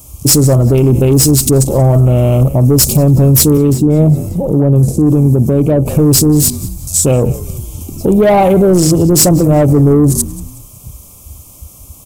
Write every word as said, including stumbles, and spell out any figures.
This is on a daily basis, just on uh, on this campaign series here, when including the breakout cases. So, so yeah, it is it is something I've removed.